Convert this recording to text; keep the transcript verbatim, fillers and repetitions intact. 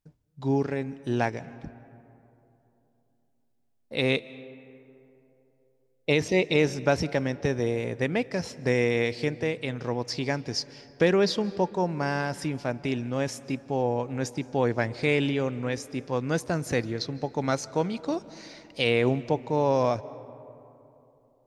Gurren Lagann. Eh, ese es básicamente de, de mechas, de gente en robots gigantes, pero es un poco más infantil, no es tipo, no es tipo Evangelion, no es tipo, no es tan serio, es un poco más cómico, eh, un poco